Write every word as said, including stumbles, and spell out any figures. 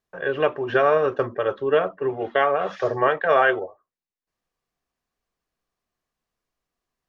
és la pujada de temperatura provocada per manca d'aigua.